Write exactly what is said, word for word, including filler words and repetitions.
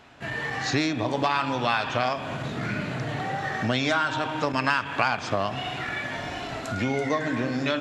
श्री भगवान् उवाच मय्यासक्तो मनाः पार्थ योगं युञ्जन्